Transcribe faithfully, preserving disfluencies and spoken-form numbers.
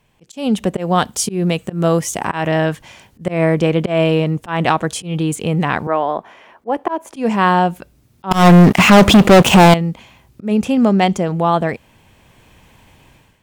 change, but they want to make the most out of their day-to-day and find opportunities in that role. What thoughts do you have on how people can maintain momentum while they're